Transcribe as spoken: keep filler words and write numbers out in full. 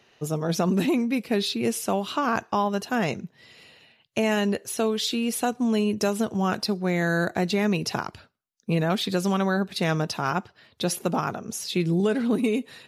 or something because she is so hot all the time. And so she suddenly doesn't want to wear a jammy top. You know, she doesn't want to wear her pajama top, just the bottoms. She literally